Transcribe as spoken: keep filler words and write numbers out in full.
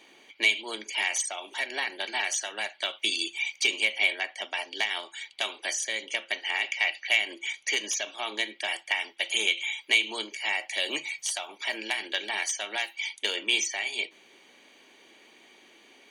ในมูลค่า สองพัน ล้านดอลลาร์สหรัฐต่อปีจึงเฮ็ดให้รัฐบาลลาวต้องเผชิญกับปัญหาขาดแคลนทุนสำรองเงินตราต่างประเทศในมูลค่าถึง สองพัน ล้านดอลลาร์สหรัฐโดยมีสาเหตุ